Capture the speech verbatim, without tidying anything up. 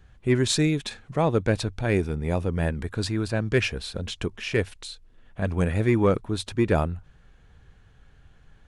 He received rather better pay than the other men because he was ambitious and took shifts, and when heavy work was to be done,